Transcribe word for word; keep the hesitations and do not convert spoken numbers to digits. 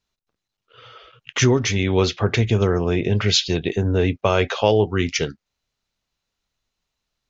Georgi was particularly interested in the Baikal region.